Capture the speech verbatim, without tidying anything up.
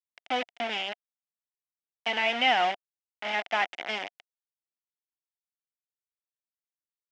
close to me, and I know I have got to eat.